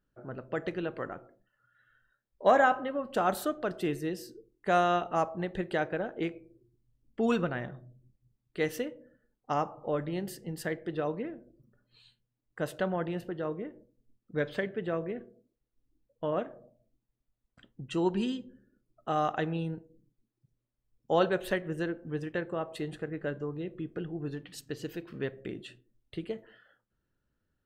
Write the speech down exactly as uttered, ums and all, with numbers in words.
मतलब particular product, और आपने वो चार सौ परचेजेस का आपने फिर क्या करा, एक पूल बनाया। कैसे? आप ऑडियंस इनसाइट पे जाओगे, कस्टम ऑडियंस पे जाओगे, वेबसाइट पे जाओगे, और जो भी I mean all website visitor को आप चेंज करके कर दोगे people who visited specific web page, ठीक है।